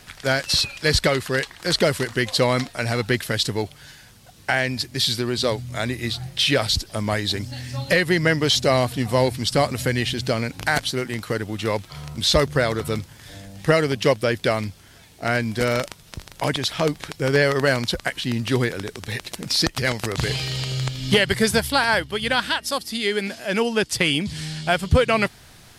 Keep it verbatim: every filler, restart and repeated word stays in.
that let's go for it, let's go for it big time and have a big festival. And this is the result, and it is just amazing. Every member of staff involved from start to finish has done an absolutely incredible job. I'm so proud of them, proud of the job they've done, and uh, I just hope that they're around to actually enjoy it a little bit and sit down for a bit. Yeah, because they're flat out. But, you know, hats off to you and, and all the team uh, for putting on a